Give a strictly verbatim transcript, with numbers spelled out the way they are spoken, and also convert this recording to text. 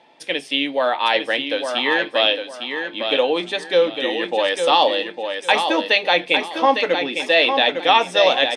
just gonna see where I rank those here, but you could always just go do your boy a solid. I still think I can comfortably say that Godzilla X